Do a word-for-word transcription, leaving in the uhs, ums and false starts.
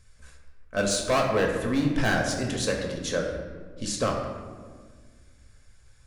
At a spot where three paths intersected each other, he stopped.